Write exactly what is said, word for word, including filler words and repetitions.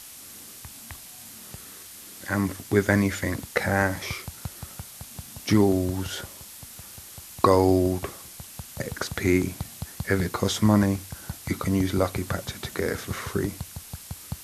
And with anything, cash, jewels, gold, X P, if it costs money, you can use Lucky Patcher to get it for free.